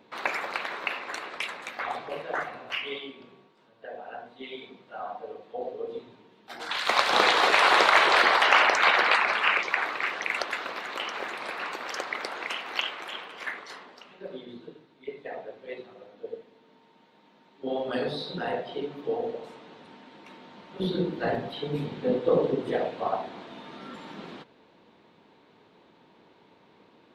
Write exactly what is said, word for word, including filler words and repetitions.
都在讲接应，再把它接应到这个头核心。这个理事也讲得非常的对，我们是来听佛法，不是来听你跟动物讲话的。